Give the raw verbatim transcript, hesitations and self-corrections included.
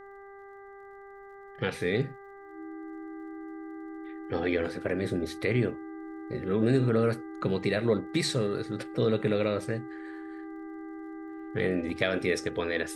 ¿Ah, sí? No, yo no sé, para mí es un misterio. Eh, Lo único que logro es como tirarlo al piso, es todo lo que he logrado hacer. Me indicaban tienes que poner